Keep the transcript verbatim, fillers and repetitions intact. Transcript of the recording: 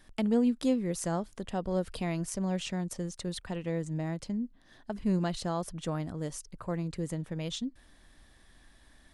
And will you give yourself the trouble of carrying similar assurances to his creditors in Meryton, of whom I shall subjoin a list according to his information?